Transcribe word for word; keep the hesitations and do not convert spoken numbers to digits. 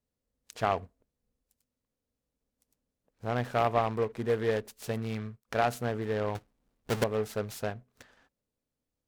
Čau. Zanechávám bloky devět, cením, krásné video, pobavil jsem se.